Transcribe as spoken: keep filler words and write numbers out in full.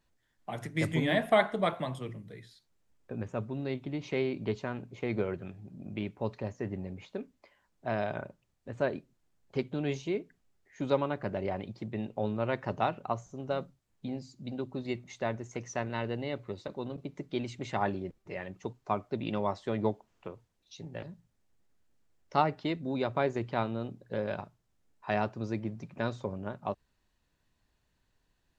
Artık biz Ya dünyaya bunun farklı bakmak zorundayız. mesela bununla ilgili şey geçen şey gördüm. Bir podcast'te dinlemiştim. Ee, mesela teknoloji şu zamana kadar, yani iki bin onlara kadar aslında bin- 1970'lerde seksenlerde ne yapıyorsak onun bir tık gelişmiş haliydi. Yani çok farklı bir inovasyon yoktu içinde. Ta ki bu yapay zekanın e, hayatımıza girdikten sonra